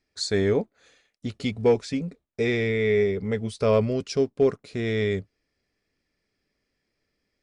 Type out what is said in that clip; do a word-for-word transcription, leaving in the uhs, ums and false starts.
boxeo y kickboxing. Eh, me gustaba mucho porque